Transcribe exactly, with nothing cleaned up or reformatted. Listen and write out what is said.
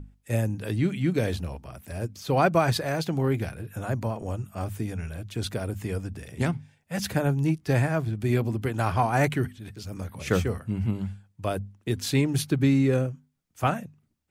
And uh, you you guys know about that. So I, bought, I asked him where he got it, and I bought one off the internet. Just got it the other day. Yeah. That's kind of neat to have, to be able to bring. Now, how accurate it is, I'm not quite sure. sure. Mm-hmm. But it seems to be uh, fine.